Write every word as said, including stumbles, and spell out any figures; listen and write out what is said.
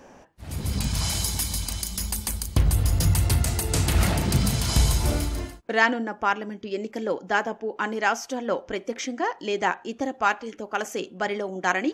రానున్న పార్లమెంటు ఎన్నికల్లో దాదాపు అన్ని రాష్ట్రాల్లో ప్రత్యక్షంగా లేదా ఇతర పార్టీలతో కలిసి బరిలో ఉండాలని